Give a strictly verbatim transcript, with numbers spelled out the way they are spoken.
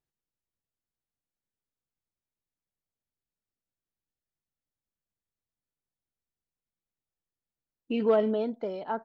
Igualmente,